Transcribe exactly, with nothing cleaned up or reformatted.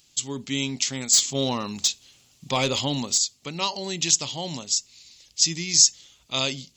were being transformed by the homeless. But not only just the homeless. See, these uh,